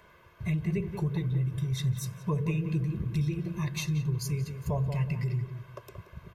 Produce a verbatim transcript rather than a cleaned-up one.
Enteric-coated medications pertain to the delayed action dosage form category.